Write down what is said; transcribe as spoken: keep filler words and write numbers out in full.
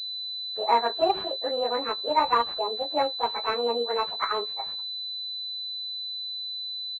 Die Europäische Union hat ihrerseits die Entwicklung der vergangenen Monate beeinflusst.